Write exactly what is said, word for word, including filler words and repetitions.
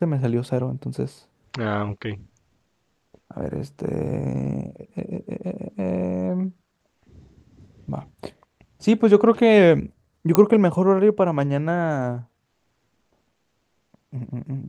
Se me salió cero, entonces. Ah, ok. A ver, este. eh, eh, eh, eh, em, va. Sí, pues yo creo que. Yo creo que el mejor horario para mañana.